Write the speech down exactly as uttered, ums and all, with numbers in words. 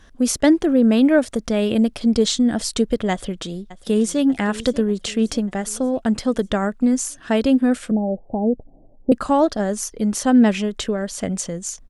We spent the remainder of the day in a condition of stupid lethargy, gazing after the retreating vessel until the darkness, hiding her from our sight, recalled us in some measure to our senses.